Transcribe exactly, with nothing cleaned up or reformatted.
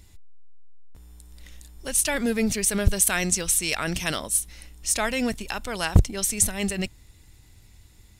Let's start moving through some of the signs you'll see on kennels. Starting with the upper left, you'll see signs indicating